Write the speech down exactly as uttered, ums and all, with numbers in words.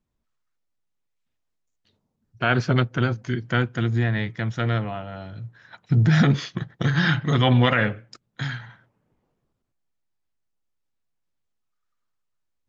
انت عارف سنة تلات تلات آلاف دي يعني كام سنة على قدام؟ رقم مرعب.